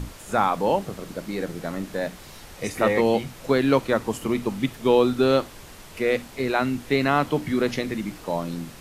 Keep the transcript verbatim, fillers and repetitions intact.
Szabo, per farti capire, praticamente è stato quello che ha costruito BitGold, che è l'antenato più recente di Bitcoin.